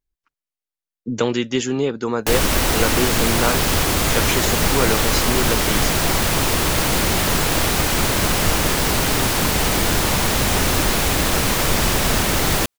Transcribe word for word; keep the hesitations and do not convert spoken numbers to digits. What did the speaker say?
Dans des déjeuners hebdomadaires, l'abbé Raynal cherchait surtout à leur enseigner l'athéisme.